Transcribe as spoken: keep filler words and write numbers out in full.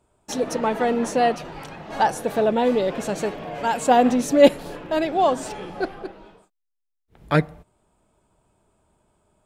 I looked at my friend and said, that's the Philharmonia, because I said, that's Andy Smith, and it was. I